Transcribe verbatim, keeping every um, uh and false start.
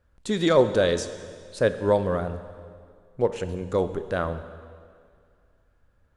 "To the old days," said Romoran, watching him gulp it down.